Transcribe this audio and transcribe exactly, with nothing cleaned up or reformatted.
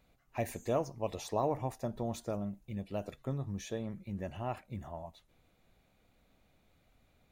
Hy fertelt wat de Slauerhof-tentoanstelling yn it Letterkundich Museum yn Den Haach ynhâldt.